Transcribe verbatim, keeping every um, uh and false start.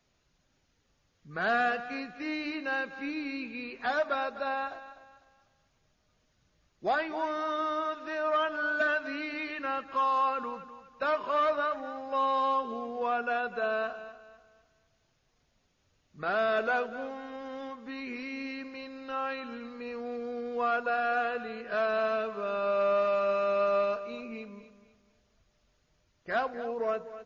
ماكثين فيه أبدا وينذر الذين قالوا اتخذ الله ولدا ما لهم به من علم ولا لآبائهم كبرت